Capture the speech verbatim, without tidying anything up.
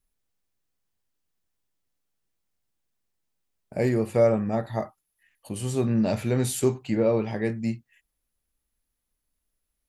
ايوه فعلا معاك حق، خصوصا افلام السبكي بقى والحاجات دي.